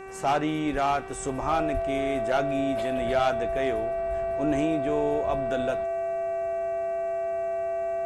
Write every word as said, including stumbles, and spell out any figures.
सारी रात सुभान के जागी जिन याद कयो, उन्हीं जो अब्द लत